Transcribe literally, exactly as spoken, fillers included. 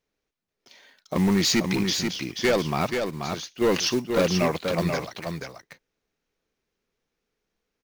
El municipi, el municipi té el mar, el mar, es situa al sud de Nord-Trøndelag.